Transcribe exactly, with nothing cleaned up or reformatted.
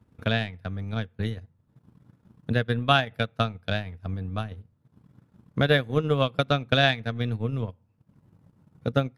แกล้งทำเป็นง่อยเปรี้ยไม่ได้เป็นใบ้ก็ต้องแกล้งทำเป็นใบ้ไม่ได้หูหนวกก็ต้องแกล้งทำเป็นหูหนวกก็ต้อง